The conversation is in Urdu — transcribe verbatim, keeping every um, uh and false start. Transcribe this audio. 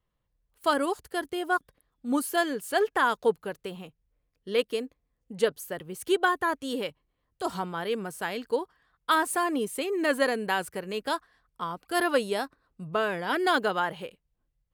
فروخت کرتے وقت مسلسل تعاقب کرتے ہیں لیکن جب سروس کی بات آتی ہے تو ہمارے مسائل کو آسانی سے نظر انداز کرنے کا آپ کا رویہ بڑا ناگوار ہے۔